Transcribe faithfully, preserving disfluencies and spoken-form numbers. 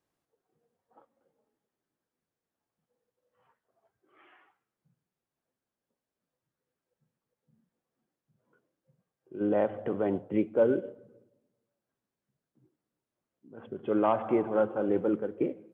left ventricle, बस बच्चों last ये थोड़ा सा लेबल करके